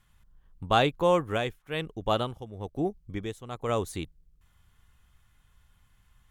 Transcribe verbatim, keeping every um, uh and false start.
বাইকৰ ড্ৰাইভট্ৰেন উপাদানসমূহকো বিবেচনা কৰা উচিত।